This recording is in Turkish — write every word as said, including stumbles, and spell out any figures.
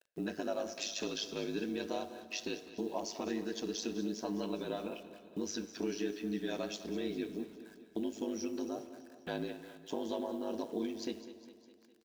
ne kadar az kişi çalıştırabilirim ya da işte bu az parayı da çalıştırdığım insanlarla beraber nasıl bir proje yapayım diye bir araştırmaya girdim. Bunun sonucunda da yani son zamanlarda oyun sektörü